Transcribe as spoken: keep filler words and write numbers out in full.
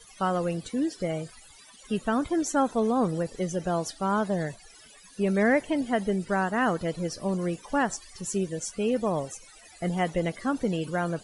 Following Tuesday, he found himself alone with Isabel's father. The American had been brought out at his own request to see the stables, and had been accompanied round the